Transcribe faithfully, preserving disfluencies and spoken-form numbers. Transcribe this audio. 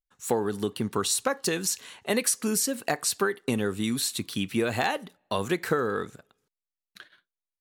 forward-looking perspectives, and exclusive expert interviews to keep you ahead of the curve.